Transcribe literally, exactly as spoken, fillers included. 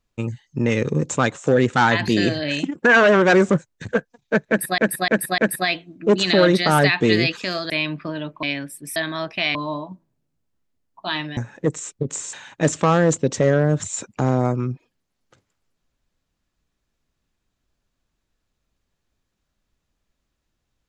new. It's like forty-five B. Absolutely. Everybody's like, it's like, it's like, it's like, it's like it's you know, just after B. they killed the same political system, okay, well, climate. It's, it's, as far as the tariffs, um,